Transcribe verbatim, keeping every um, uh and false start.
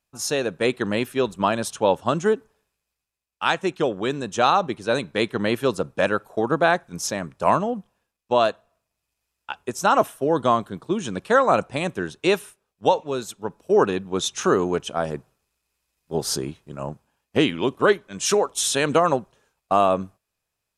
to say that Baker Mayfield's minus twelve hundred. I think he'll win the job because I think Baker Mayfield's a better quarterback than Sam Darnold. But it's not a foregone conclusion. The Carolina Panthers, if what was reported was true, which I had, we'll see, you know, hey, you look great in shorts, Sam Darnold. Um,